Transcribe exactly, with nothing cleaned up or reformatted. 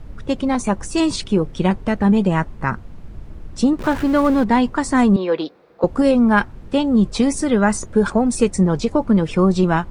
的な作戦指揮を嫌ったためであった。鎮火不能の大火災により、黒煙が天に中するワスプ本節の時刻の表示は